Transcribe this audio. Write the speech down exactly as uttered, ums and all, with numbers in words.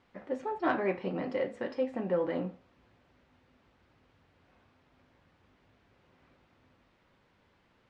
This one's not very pigmented, so it takes some building.